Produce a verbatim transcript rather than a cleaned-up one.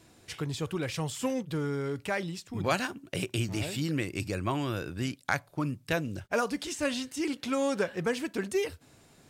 Je connais surtout la chanson de Kyle Eastwood. Voilà, et, et ouais. des films également, euh, The Accountant. Alors, de qui s'agit-il, Claude ? Eh ben, je vais te le dire.